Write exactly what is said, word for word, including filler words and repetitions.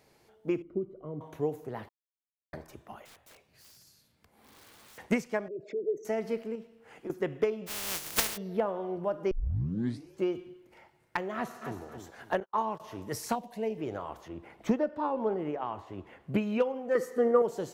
we put on prophylactic antibiotics. This can be treated surgically. If the baby is young, what they use the anastomos, an artery, the subclavian artery, to the pulmonary artery, beyond the stenosis